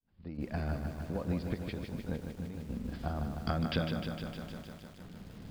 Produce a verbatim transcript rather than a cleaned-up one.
the uh, what these pictures mean, um, and um,